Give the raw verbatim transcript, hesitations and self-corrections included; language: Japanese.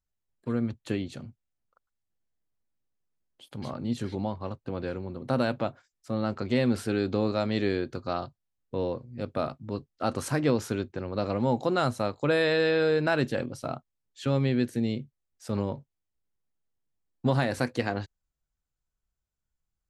これめっちゃいいじゃん。ちょっとまあにじゅうごまん払ってまでやるもんでも、ただやっぱそのなんかゲームする動画見るとかをやっぱぼあと作業するってのもだからもうこんなんさこれ慣れちゃえばさ賞味別にそのもはやさっき話